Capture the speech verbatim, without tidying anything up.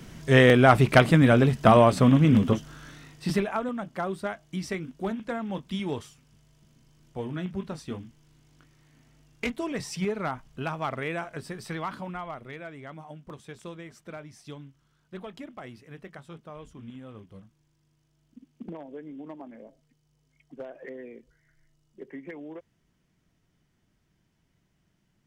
eh, la fiscal general del Estado hace unos minutos, si se le abre una causa y se encuentran motivos por una imputación, esto le cierra las barreras, se, se le baja una barrera, digamos, a un proceso de extradición de cualquier país, en este caso de Estados Unidos, doctor. No, de ninguna manera. O sea, eh, estoy seguro